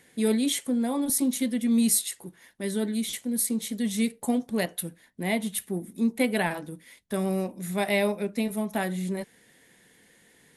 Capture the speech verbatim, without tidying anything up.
E holístico não no sentido de místico, mas holístico no sentido de completo, né? De tipo integrado. Então, va- é, eu tenho vontade de, né,